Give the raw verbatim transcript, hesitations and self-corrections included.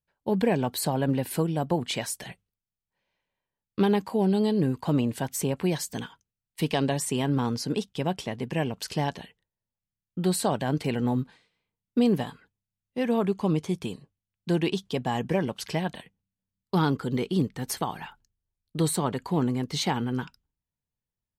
och bröllopssalen blev full av bordsgäster. Men när konungen nu kom in för att se på gästerna fick han där se en man som icke var klädd i bröllopskläder. Då sade han till honom: min vän, hur har du kommit hit in, då du icke bär bröllopskläder? Och han kunde inte svara. Då sade konungen till tjänarna: